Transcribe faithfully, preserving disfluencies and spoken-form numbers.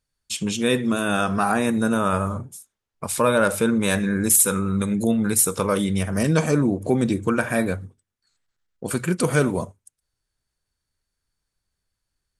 مش مش جايد ما- معايا ان انا اتفرج على فيلم يعني لسه النجوم لسه طالعين، يعني مع انه حلو وكوميدي وكل حاجة وفكرته حلوة.